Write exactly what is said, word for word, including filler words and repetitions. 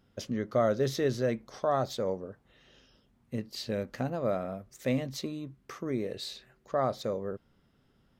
passenger car. This is a crossover. It's uh, kind of a fancy Prius crossover.